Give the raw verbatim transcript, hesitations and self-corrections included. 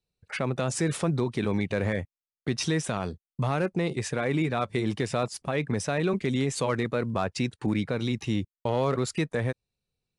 क्षमता सिर्फ दो किलोमीटर है। पिछले साल भारत ने इस्राएली राफेल के साथ स्पाइक मिसाइलों के लिए सौदे पर बातचीत पूरी कर ली थी और उसके तहत